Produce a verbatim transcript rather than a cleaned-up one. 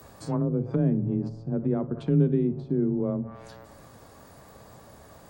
One other thing, he's had the opportunity to um,